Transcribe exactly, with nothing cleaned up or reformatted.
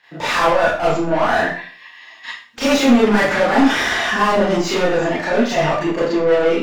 Power of More. In case you're new to my program, I'm an intuitive inner coach. I help people do really